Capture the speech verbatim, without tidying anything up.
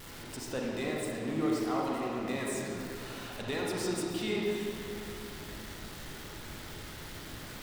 to study dancing at New York's Alvin Ailey Dance Center. A dancer since a kid,